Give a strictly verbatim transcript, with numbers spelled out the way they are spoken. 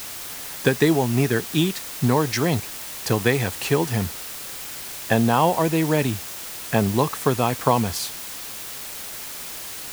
that they will neither eat nor drink till they have killed him. And now are they ready, and look for thy promise.